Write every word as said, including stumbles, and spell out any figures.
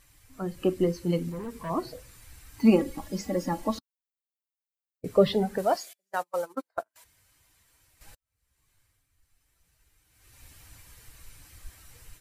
और इसके प्लेस में लिख देना कॉस थ्री अल्फा। इस तरह से आपको क्वेश्चन आपके पास एग्जाम्पल नंबर थर्ड।